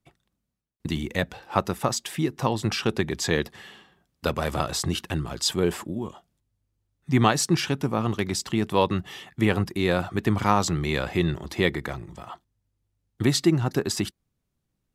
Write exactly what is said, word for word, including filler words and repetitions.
Die App hatte fast viertausend Schritte gezählt, dabei war es nicht einmal zwölf Uhr. Die meisten Schritte waren registriert worden, während er mit dem Rasenmäher hin und her gegangen war. Wisting hatte es sich